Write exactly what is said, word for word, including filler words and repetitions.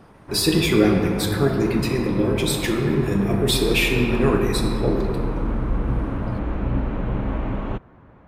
The city surroundings currently contain the largest German and Upper Silesian minorities in Poland.